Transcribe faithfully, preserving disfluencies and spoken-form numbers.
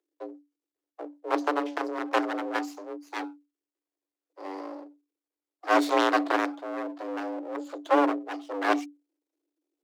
Gostava de fazer uma pérola assim, sabe? É, hoje na literatura também, no futuro, aqui mais